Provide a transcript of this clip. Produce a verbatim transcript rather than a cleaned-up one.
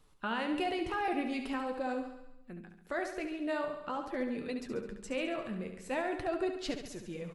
I'm getting tired of you, Calico. And the first thing you know, I'll turn you into a potato and make Saratoga chips of you.